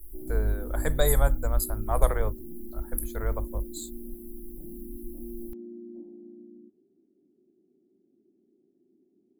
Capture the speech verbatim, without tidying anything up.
آه، احب اي ماده مثلا ما عدا الرياضه، ما احبش الرياضه خالص.